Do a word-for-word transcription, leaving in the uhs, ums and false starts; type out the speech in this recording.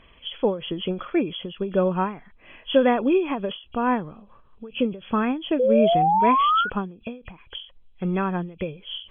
forces increase as we go higher, so that we have a spiral which in defiance of reason rests upon the apex and not on the base.